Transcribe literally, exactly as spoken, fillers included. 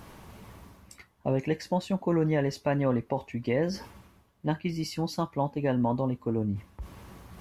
Avec l'expansion coloniale espagnole et portugaise, l'Inquisition s'implante également dans les colonies.